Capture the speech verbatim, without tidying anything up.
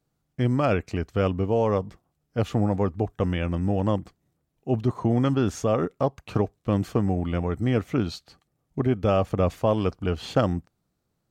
är märkligt välbevarad eftersom hon har varit borta mer än en månad. Obduktionen visar att kroppen förmodligen varit nedfryst och det är därför det här fallet blev känt.